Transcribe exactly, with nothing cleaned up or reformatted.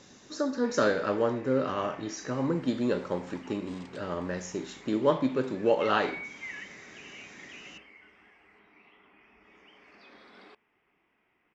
sometimes I I wonder uh is government giving a conflicting in uh message they want people to walk like